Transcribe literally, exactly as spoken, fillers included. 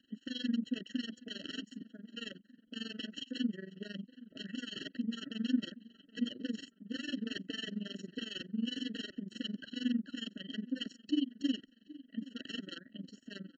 a failure to transfer absent from head by an extruder when or how I could not remember, and it was very, very bad news again, neither that I can send calm, confident, and thrust deep, deep, and forever into some